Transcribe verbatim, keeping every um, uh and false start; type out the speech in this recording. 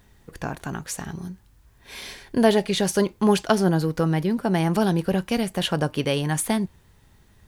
tartanak számon. Dazsa kisasszony, most azon az úton megyünk, amelyen valamikor a keresztes hadak idején a Szent